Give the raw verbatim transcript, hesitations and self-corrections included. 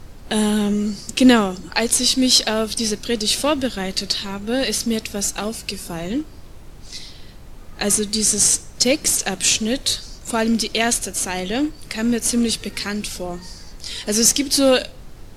Ähm, genau, als ich mich auf diese Predigt vorbereitet habe, ist mir etwas aufgefallen. Also dieses Textabschnitt, vor allem die erste Zeile, kam mir ziemlich bekannt vor. Also es gibt so